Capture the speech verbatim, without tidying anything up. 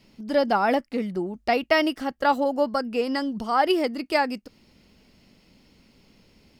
ಸಮುದ್ರದ್ ಆಳಕ್ಕಿಳ್ದು ಟೈಟಾನಿಕ್ ಹತ್ರ ಹೋಗೋ ಬಗ್ಗೆ ನಂಗ್ ಭಾರಿ ಹೆದ್ರಿಕೆ ಆಗಿತ್ತು.